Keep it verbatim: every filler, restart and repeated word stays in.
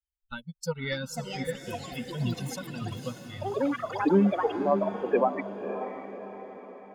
Tại Victoria, Victoria Secret có nhiều chính sách lợi nhuận vượt trội.